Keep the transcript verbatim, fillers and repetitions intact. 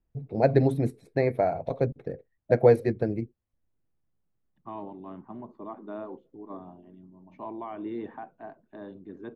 ومقدم موسم استثنائي، فاعتقد ده كويس جدا ليه. اه والله محمد صلاح ده أسطورة، يعني ما شاء الله عليه، حقق آه، إنجازات